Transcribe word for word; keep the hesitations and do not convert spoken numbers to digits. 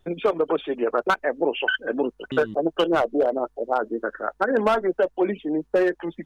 in some the possibility, but not a brush, a brush. I'm not going to be an answer. I imagine that police in the